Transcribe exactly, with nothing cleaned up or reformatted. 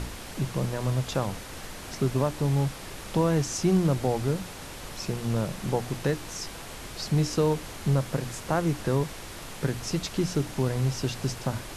и то няма начало. Следователно, той е син на Бога, син на Бог Отец, в смисъл на представител пред всички сътворени същества.